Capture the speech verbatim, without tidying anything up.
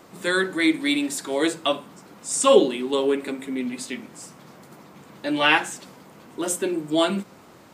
third grade reading scores of solely low-income community students. And last, less than one